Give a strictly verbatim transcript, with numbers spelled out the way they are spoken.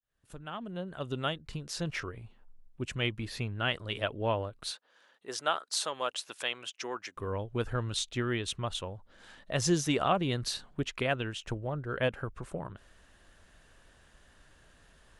phenomenon of the nineteenth century, which may be seen nightly at Wallack's, is not so much the famous Georgia girl with her mysterious muscle, as is the audience which gathers to wonder at her performance.